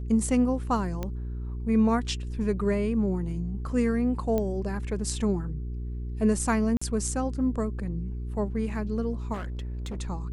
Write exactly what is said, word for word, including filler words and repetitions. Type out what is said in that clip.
In single file, we marched through the gray morning, clearing cold after the storm, and the silence was seldom broken, for we had little heart to talk.